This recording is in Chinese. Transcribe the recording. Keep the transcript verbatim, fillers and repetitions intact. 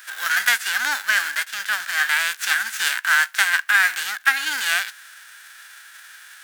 我们的节目为我们的听众朋友来讲解啊，在二零二一年